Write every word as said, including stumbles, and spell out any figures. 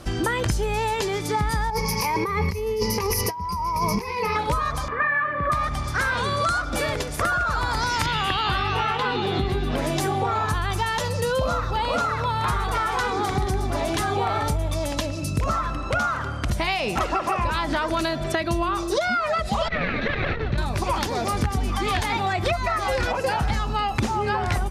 My chin is up and my feet are stalled. When I walk my walk, I'm walking tall. I got a new way to walk. I got a new walk, way walk. to walk. I got a new way to walk. Walk, walk. Hey, guys, y'all want to take a walk? Yeah, let's walk. No, come on, bro. Yeah, like, you got me.